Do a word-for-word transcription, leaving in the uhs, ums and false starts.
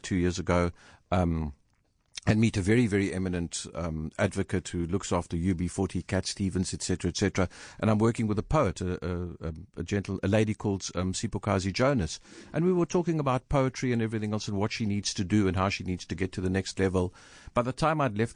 two years ago, um, and meet a very, very eminent um, advocate who looks after U B forty, Cat Stevens, et cetera, et cetera. And I'm working with a poet, a, a, a gentle, a lady called um, Sipokazi Jonas. And we were talking about poetry and everything else and what she needs to do and how she needs to get to the next level. By the time I'd left